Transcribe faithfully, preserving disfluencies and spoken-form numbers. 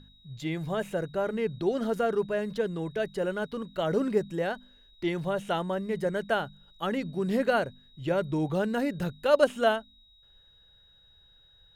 जेव्हा सरकारने दोन हजार रुपयांच्या नोटा चलनातून काढून घेतल्या तेव्हा सामान्य जनता आणि गुन्हेगार या दोघांनाही धक्का बसला.